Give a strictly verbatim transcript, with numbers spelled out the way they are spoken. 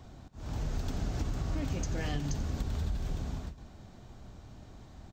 Cricket ground.